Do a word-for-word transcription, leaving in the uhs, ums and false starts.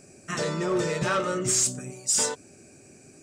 I know that I'm in space.